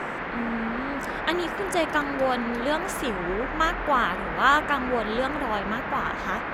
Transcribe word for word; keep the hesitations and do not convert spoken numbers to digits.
อืมอันนี้คุณเจกังวลเรื่องสิวมากกว่าหรือว่ากังวลเรื่องรอยมากกว่าคะ